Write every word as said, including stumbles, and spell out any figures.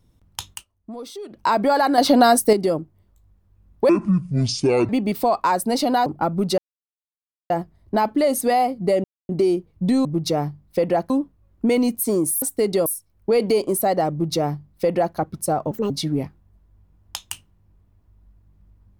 Moshood Abiola National Stadium, wey people sabi before as National Abuja, na place where dem dey do Abuja Federal many things. Stadiums wey dey inside Abuja, Federal Capital of Nigeria.